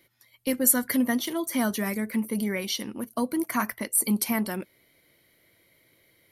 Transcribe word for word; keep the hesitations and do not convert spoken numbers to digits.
It was of conventional taildragger configuration with open cockpits in tandem.